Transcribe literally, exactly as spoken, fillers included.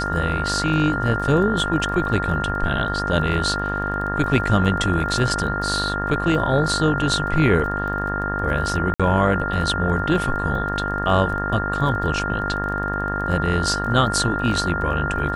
they see that those which quickly come to pass, that is, quickly come into existence, quickly also disappear, whereas they regard as more difficult of accomplishment, that is, not so easily brought into